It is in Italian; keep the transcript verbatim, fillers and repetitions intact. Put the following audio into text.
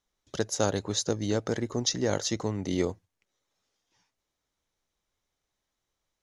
Disprezzare questa via per riconciliarci con Dio.